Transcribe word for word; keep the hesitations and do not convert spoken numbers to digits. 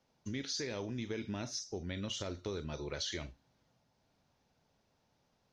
consumirse a un nivel más o menos alto de maduración.